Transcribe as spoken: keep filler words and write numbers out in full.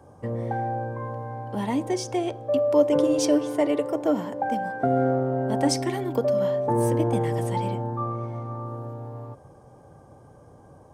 笑いとして一方的に消費されることはあっても、私からのことはすべて流される。